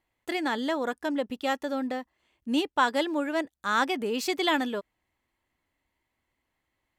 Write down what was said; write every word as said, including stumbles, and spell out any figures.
രാത്രി നല്ല ഉറക്കം ലഭിക്കാത്തതോണ്ട് നീ പകൽ മുഴുവൻ ആകെ ദേഷ്യത്തിലാണല്ലോ.